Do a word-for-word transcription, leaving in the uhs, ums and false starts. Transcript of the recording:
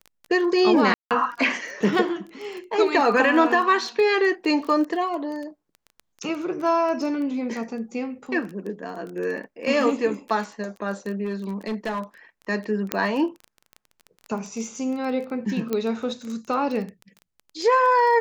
Carolina! Olá! Então, agora não estava à espera de te encontrar. É verdade, já não nos vimos há tanto tempo. É verdade. É, o tempo passa, passa mesmo. Então, está tudo bem? Tá, sim senhora, é contigo. Já foste votar? Já,